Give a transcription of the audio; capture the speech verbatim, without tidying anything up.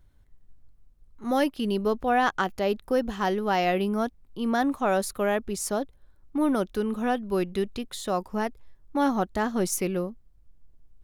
মই কিনিব পৰা আটাইতকৈ ভাল ৱায়াৰিঙত ইমান খৰচ কৰাৰ পিছত মোৰ নতুন ঘৰত বৈদ্যুতিক ছক হোৱাত মই হতাশ হৈছিলোঁ।